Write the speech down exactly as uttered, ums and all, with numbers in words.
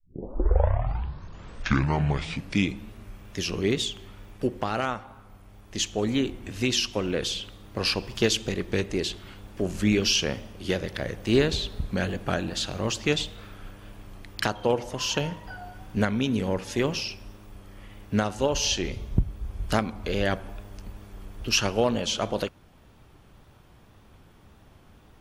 Και ένα μαχητή της ζωής που παρά τις πολύ δύσκολες προσωπικές περιπέτειες που βίωσε για δεκαετίες με αλλεπάλληλες αρρώστιες, κατόρθωσε να μείνει όρθιος, να δώσει τα, ε, τους αγώνες από τα